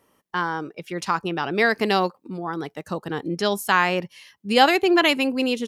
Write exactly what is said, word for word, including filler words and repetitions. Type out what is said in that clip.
Um, if you're talking about American oak, more on like the coconut and dill side. The other thing that I think we need to